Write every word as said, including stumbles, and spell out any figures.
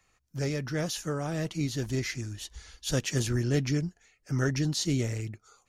They address varieties of issues such as religion, emergency aid,